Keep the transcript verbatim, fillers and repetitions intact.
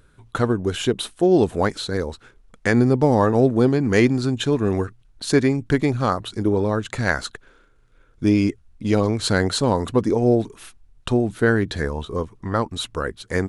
covered with ships full of white sails, and in the barn old women, maidens, and children were sitting picking hops into a large cask. The young sang songs, but the old told fairy tales of mountain sprites and